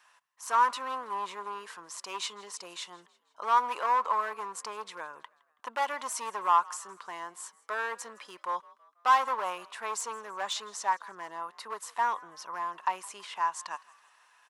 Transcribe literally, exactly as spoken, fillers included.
sauntering leisurely from station to station along the old Oregon stage road, the better to see the rocks and plants, birds and people, by the way tracing the rushing Sacramento to its fountains around icy Shasta.